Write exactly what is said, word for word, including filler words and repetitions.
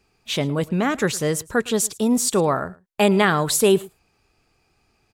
with mattresses purchased in-store. And now save